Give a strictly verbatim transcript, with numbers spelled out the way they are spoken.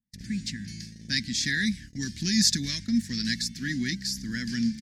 Preacher. Thank you, Sherry. We're pleased to welcome for the next three weeks the Reverend